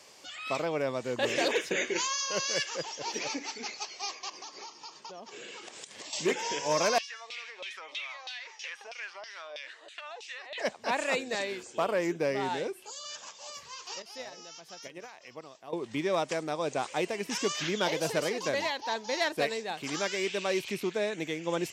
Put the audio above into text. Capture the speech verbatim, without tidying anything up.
Barregorea ematen du. Nik horrela Parra egin da egin. Parra egin da egin, ez? Ezean da pasatzen. Gainera, eh, bueno, hau, bideo batean dago, eta aitak ez dizkio kilimak eta zer egiten. Bere hartan, bere hartan nahi da. Kilimak egiten badizkizute, nik egingo maniz